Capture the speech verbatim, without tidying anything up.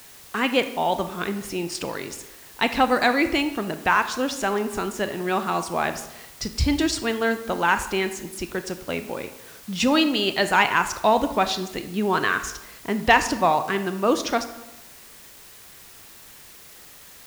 I get all the behind-the-scenes stories. I cover everything from The Bachelor, Selling Sunset, and Real Housewives to Tinder Swindler, The Last Dance, and Secrets of Playboy. Join me as I ask all the questions that you want asked. And best of all, I'm the most trusted